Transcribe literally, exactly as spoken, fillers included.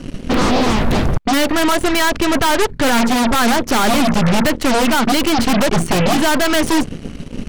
महकमा मौसमियात के मुताबिक कराची में पारा चालीस डिग्री तक चढ़ेगा, लेकिन शिद्दत इससे भी ज्यादा महसूस